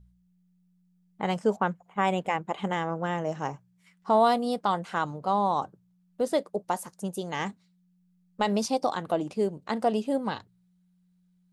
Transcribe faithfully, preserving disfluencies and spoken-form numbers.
อันนั้นคือความท้าทายในการพัฒนามากๆเลยค่ะ เพราะว่านี่ตอนทำก็รู้สึกอุปสรรคจริงๆนะ มันไม่ใช่ตัวอัลกอริทึมอัลกอริทึมอ่ะ